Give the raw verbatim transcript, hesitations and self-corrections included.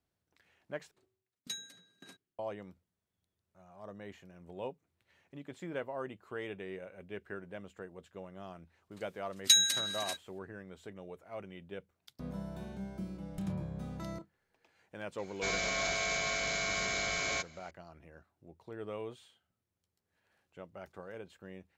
Next, volume uh, automation envelope. And you can see that I've already created a, a dip here to demonstrate what's going on. We've got the automation turned off, so we're hearing the signal without any dip. And that's overloading the master. Back on here. We'll clear those, jump back to our edit screen,